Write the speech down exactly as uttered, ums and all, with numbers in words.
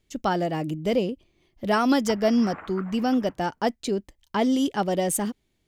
ಪ್ರಾಂಶುಪಾಲರಾಗಿದ್ದರೆ, ರಾಮಜಗನ್ ಮತ್ತು ದಿವಂಗತ ಅಚ್ಯುತ್ ಅಲ್ಲಿ ಅವರ ಸಹ